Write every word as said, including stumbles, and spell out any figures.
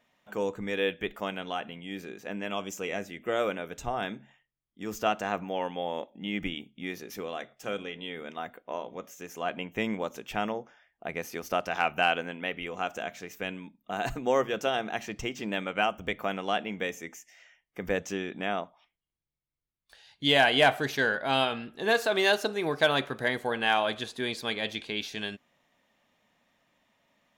core committed Bitcoin and Lightning users. And then obviously as you grow and over time, you'll start to have more and more newbie users who are like totally new and like, oh, what's this Lightning thing? What's a channel? I guess you'll start to have that. And then maybe you'll have to actually spend uh, more of your time actually teaching them about the Bitcoin and Lightning basics compared to now. Yeah, yeah, for sure. Um, and that's, I mean, that's something we're kind of like preparing for now, like just doing some like education and